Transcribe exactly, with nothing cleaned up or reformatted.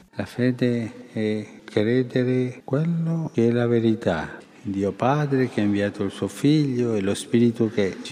La fede è credere quello che è la verità, Dio Padre che ha inviato il suo Figlio e lo Spirito che ci